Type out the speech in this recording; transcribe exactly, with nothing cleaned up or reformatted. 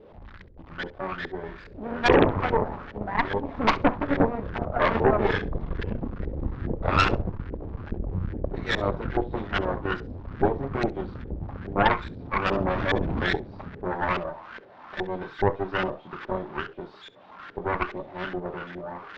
Struggles out to the point where it just, the rubber can't handle it anymore.